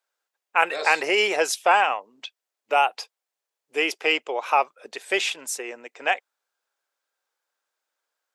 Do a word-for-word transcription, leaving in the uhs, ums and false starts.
And yes. and he has found that these people have a deficiency in the connection.